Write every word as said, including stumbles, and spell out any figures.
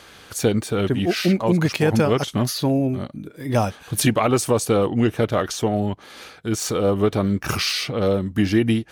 Akzent, äh, wie um, umgekehrter wird, Akzent, ne? Egal. Im Prinzip alles, was der umgekehrte Akzent ist, äh, wird dann krsch, äh, Bigedi